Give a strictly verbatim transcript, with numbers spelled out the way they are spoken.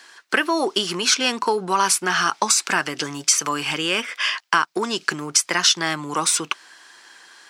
Prvou ich myšlienkou bola snaha ospravedlniť svoj hriech a uniknúť strašnému rozsudku.